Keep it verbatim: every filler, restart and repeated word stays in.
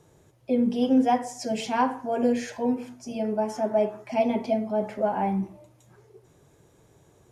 Im Gegensatz zur Schafwolle schrumpft sie im Wasser bei keiner Temperatur ein.